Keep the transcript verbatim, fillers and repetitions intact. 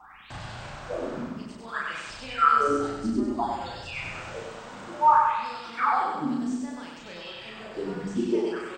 It's one of the scariest sights for loyalists. You're alone with a semi-trailer and the car is heading for